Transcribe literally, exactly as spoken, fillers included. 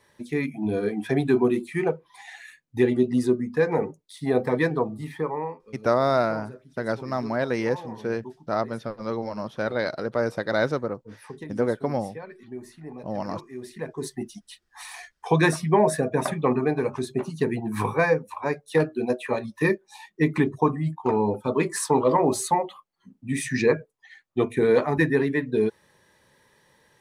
Une, une famille de molécules dérivées de l'isobutène qui interviennent dans différents, Y euh, différentes estaba sacarse applications una muela y eso, biotraitement, entonces beaucoup estaba complexes, pensando como, no sé, regales para sacar a eso, pero euh, siento que es focalisées sur como, l'initial, mais aussi les como no matériaux et aussi la cosmétique. Progressivement, on s'est aperçu que dans le domaine de la cosmétique, il y avait une vraie, vraie quête de naturalité et que les produits qu'on fabrique sont vraiment au centre du sujet. Donc, euh, un des dérivés de